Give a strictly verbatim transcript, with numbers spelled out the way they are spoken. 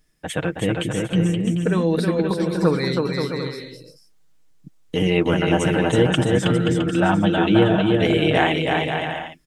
las R T X, Mm, Pero se comenta sobre, sobre, sobre. Eh, bueno, Eh, las bueno, las R T X son, son la mayoría de A M D.